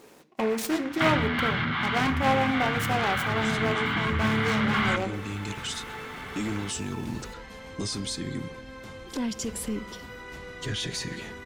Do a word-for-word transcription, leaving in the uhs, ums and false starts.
Obusujju obuto abantu abamu babusalaasala ne babufumba ng'enva nga babu. Bir gün olsun yorulmadık. Nasıl bir sevgi bu? Gerçek sevgi. Gerçek sevgi.